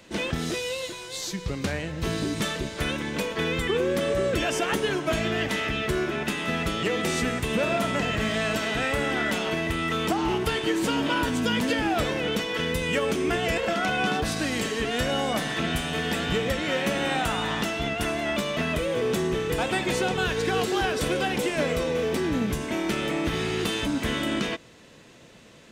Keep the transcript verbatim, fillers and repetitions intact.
Superman. Ooh, yes, I do, baby. You're Superman. Oh, thank you so much, thank you. You're man of steel. Yeah, yeah. I thank you so much. God bless. We thank you.